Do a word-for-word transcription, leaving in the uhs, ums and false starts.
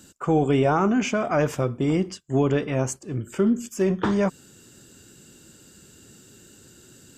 koreanische Alphabet wurde erst im fünfzehnten Jahrhundert